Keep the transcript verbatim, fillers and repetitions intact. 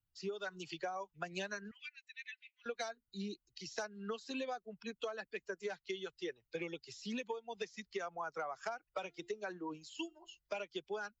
sido damnificados, mañana no van a tener el mismo local y quizás no se le va a cumplir todas las expectativas que ellos tienen. Pero lo que sí le podemos decir que vamos a trabajar para que tengan los insumos, para que puedan